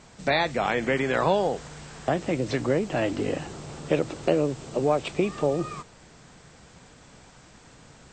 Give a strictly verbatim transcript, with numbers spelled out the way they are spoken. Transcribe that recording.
bad guy invading their home. I think it's a great idea. It'll, it'll watch people